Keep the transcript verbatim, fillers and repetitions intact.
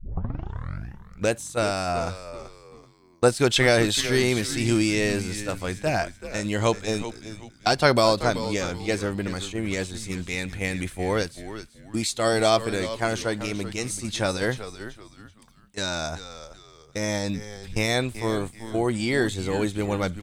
let's uh, let's go check out his stream and see who he is and stuff like that. And you're hoping, I talk about all the time, yeah, if you guys ever been to my stream, you guys have seen Banpan before. That's, we started off in a Counter-Strike game against each other. Uh, and Pan for four years has always been one of my